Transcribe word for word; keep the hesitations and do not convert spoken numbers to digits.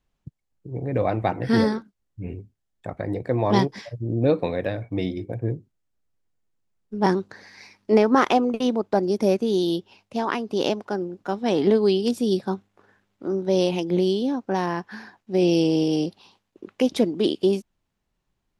những cái đồ ăn vặt rất nhiều. Ha. Ừ. Hoặc là những cái món Vâng, nước của người ta, mì các thứ. vâng. Nếu mà em đi một tuần như thế thì theo anh thì em cần có phải lưu ý cái gì không? Ừ, về hành lý hoặc là về cái chuẩn bị cái